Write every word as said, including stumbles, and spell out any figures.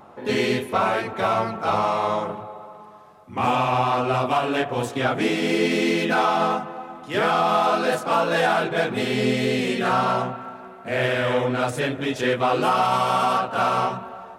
Define countdown. Ma la valle Poschiavina, chi ha le spalle Albernina, è una semplice vallata